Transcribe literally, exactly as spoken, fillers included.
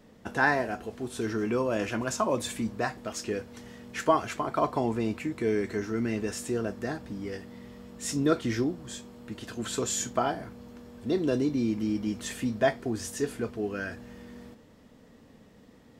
À propos de ce jeu-là, euh, j'aimerais savoir du feedback parce que je suis pas, je suis pas encore convaincu que, que je veux m'investir là-dedans. Puis euh, s'il y en a qui jouent puis qui trouvent ça super, venez me donner des, des, des, du feedback positif là, pour, euh,